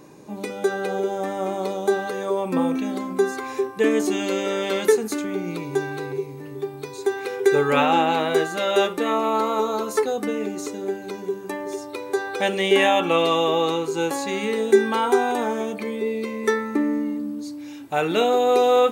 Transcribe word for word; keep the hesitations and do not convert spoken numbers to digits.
On Iowa mountains, deserts and streams, the rise of dusk obeisas, and the outlaws I see in my dreams. I love